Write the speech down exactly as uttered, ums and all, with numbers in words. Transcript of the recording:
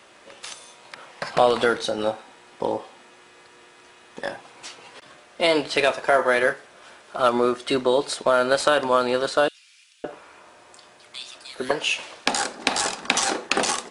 All the dirt's in the bowl. Yeah. And to take off the carburetor, I'll remove two bolts, one on this side and one on the other side. The bench.